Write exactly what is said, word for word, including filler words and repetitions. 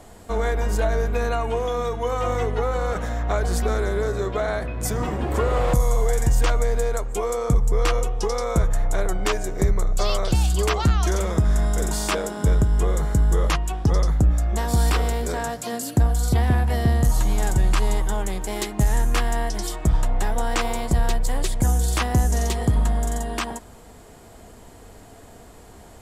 Way deserving than I would, would, would. I just love that there's a back to grow. Way deserving than I would, would, would. I don't need it in my eyes, would, yeah. Way deserving than I would, would, would. Nowadays I just go service. Yeah, but the only thing that matters. Nowadays I just go service.